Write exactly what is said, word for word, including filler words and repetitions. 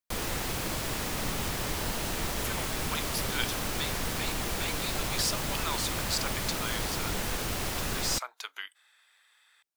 feel like I'm waiting to do it. Maybe, maybe, maybe there'll be someone else who can step into those, uh, into those Santa boots.